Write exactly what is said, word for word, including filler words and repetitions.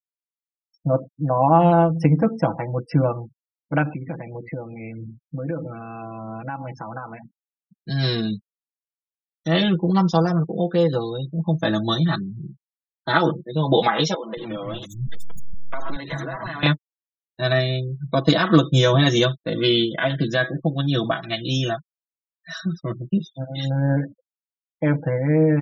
nó nó chính thức trở thành một trường, đăng ký trở thành một trường thì mới được uh, năm hay sáu năm ấy. Ừ. Thế cũng năm sáu năm cũng ok rồi, cũng không phải là mới hẳn, khá ổn. Nói chung là bộ máy sẽ ổn định rồi. Học này cảm giác nào em? Giờ này có thấy áp lực nhiều hay là gì không? Tại vì anh thực ra cũng không có nhiều bạn ngành y lắm. Em thấy